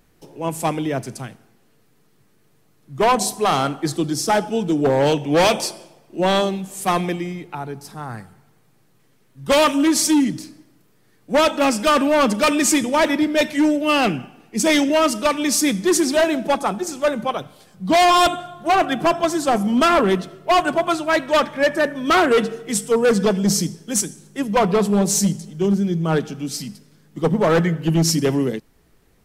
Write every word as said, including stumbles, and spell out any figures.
one family at a time. God's plan is to disciple the world, what? One family at a time. Godly seed. What does God want? Godly seed. Why did he make you one? He said he wants godly seed. This is very important. This is very important. God, one of the purposes of marriage, one of the purposes why God created marriage is to raise godly seed. Listen, if God just wants seed, he doesn't need marriage to do seed. Because people are already giving seed everywhere.